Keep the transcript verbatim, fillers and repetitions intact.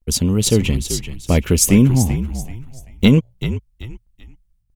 Resurgence by Christine Hall. In, in, in